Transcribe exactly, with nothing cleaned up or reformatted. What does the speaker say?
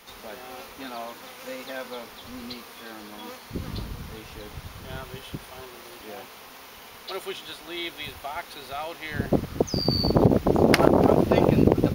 But, you know, they have a unique pheromone. They should. Yeah, they should find a new guy. Yeah. What if we should just leave these boxes out here? I'm, I'm thinking the